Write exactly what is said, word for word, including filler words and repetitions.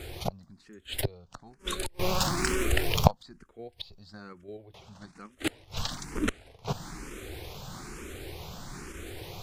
and you can search the corpse. Opposite the corpse is a wall which you can break down.